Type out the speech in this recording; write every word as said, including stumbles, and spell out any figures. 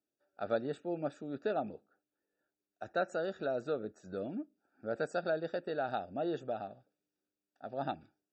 אבל יש פה משהו יותר עמוק. אתה צריך לעזוב את סדום, ואתה צריך ללכת אל ההר. מה יש בהר? אברהם.